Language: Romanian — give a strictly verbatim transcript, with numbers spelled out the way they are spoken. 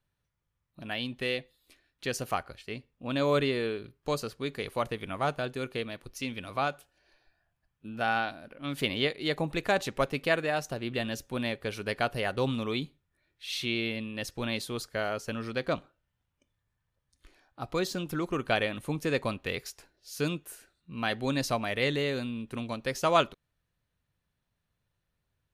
înainte ce să facă, știi? Uneori poți să spui că e foarte vinovat, alteori că e mai puțin vinovat, dar în fine, e, e complicat și poate chiar de asta Biblia ne spune că judecata e a Domnului și ne spune Iisus că să nu judecăm. Apoi sunt lucruri care, în funcție de context, sunt mai bune sau mai rele într-un context sau altul.